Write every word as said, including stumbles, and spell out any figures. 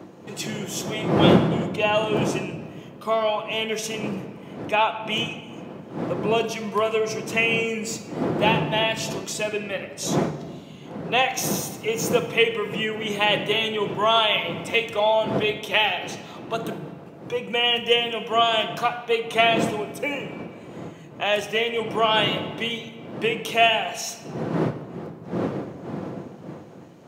Too sweet when Luke Gallows and Carl Anderson got beat. The Bludgeon Brothers retains. That match took seven minutes. Next, it's the pay-per-view. We had Daniel Bryan take on Big Cass, but the big man Daniel Bryan cut Big Cass to a two as Daniel Bryan beat Big Cass